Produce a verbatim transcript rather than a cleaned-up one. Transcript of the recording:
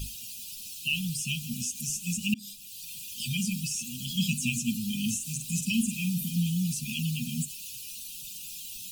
Darum sage ich, das ist eine, ich weiß nicht, ob ich erzähle es lieber mal, das, das, das Ganze eigentlich für immer nur so eine ganz